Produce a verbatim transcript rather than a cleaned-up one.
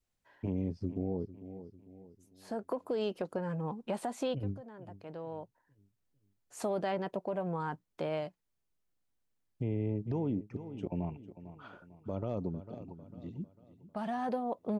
えー、すごい。すっごくいい曲なの。優しいうん。曲なんだけど、壮大なところもあって、えー、どういう曲調なの？バラードみたいな感じ？バラード、う